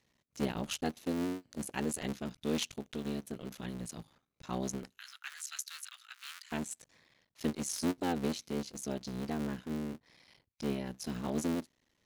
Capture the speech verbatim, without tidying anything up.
die ja auch stattfinden, dass alles einfach durchstrukturiert sind und vor allem, dass auch Pausen, also alles, was du jetzt auch erwähnt hast, finde ich super wichtig. Es sollte jeder machen, der zu Hause mit